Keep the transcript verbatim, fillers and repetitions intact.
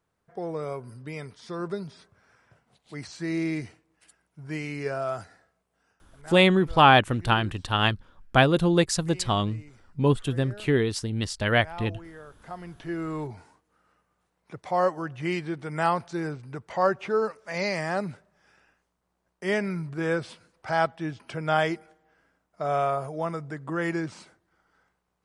Of being servants, we see the uh, Flame replied from time to time by little licks of the tongue, most of them curiously misdirected. Now we are coming to the part where Jesus announces departure, and in this passage tonight, uh, one of the greatest